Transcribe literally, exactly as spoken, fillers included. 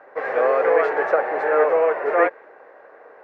No, the mission attackers now.